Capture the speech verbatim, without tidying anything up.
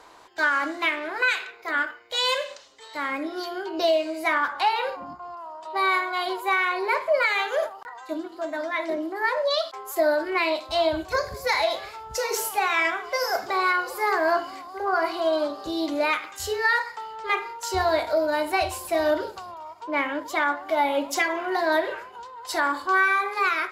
Có nắng lại có kem, có những đêm gió êm và ngày dài lấp lánh. Chúng mình cùng đọc lại lần nữa nhé. Sớm nay em thức dậy, trời sáng từ bao giờ. Mùa hè kỳ lạ chưa, mặt trời ứa dậy sớm. Nắng cho cây trong lớn, cho hoa lá